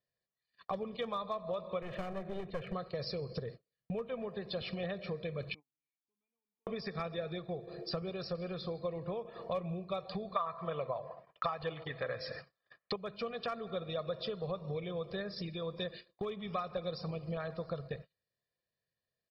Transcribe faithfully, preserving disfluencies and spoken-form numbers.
अब उनके माँ बाप बहुत परेशान है कि ये चश्मा कैसे उतरे, मोटे मोटे चश्मे हैं छोटे बच्चों। भी सिखा दिया, देखो सवेरे सवेरे सोकर उठो और मुंह का थूक आंख में लगाओ काजल की तरह से। तो बच्चों ने चालू कर दिया। बच्चे बहुत भोले होते हैं, सीधे होते हैं, कोई भी बात अगर समझ में आए तो करते।